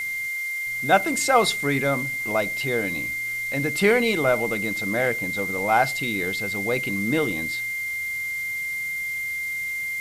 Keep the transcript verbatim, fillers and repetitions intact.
Nothing sells freedom like tyranny, and the tyranny leveled against Americans over the last two years has awakened millions